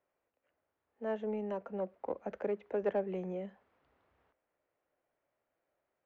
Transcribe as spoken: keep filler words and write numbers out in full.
Нажми на кнопку «Открыть поздравления».